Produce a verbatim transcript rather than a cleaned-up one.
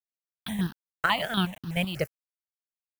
I own many different